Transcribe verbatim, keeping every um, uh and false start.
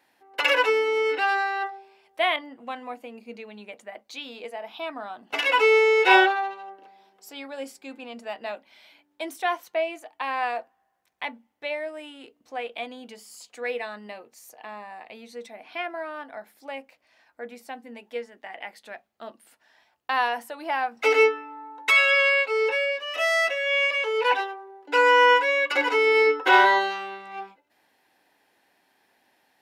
Then, one more thing you can do when you get to that G is add a hammer on. So you're really scooping into that note. In Strathspeys, uh, I barely play any just straight on notes. Uh, I usually try to hammer on or flick or do something that gives it that extra oomph. Uh, so we have...